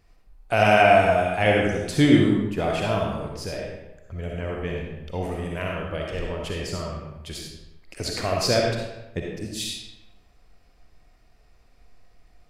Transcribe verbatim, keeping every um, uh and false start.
Uh, out of the two, Josh Allen, I would say. I mean, I've never been overly enamored by K'Lavon Chaisson just as a concept. It, it's